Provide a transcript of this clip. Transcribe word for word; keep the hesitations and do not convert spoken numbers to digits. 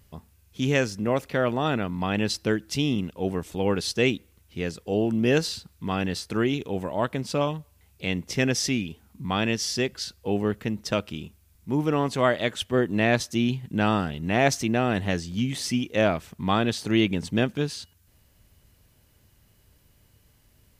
He has North Carolina minus thirteen over Florida State. He has Ole Miss minus three over Arkansas, and Tennessee minus six over Kentucky. Moving on to our expert Nasty Nine. Nasty Nine has U C F minus three against Memphis.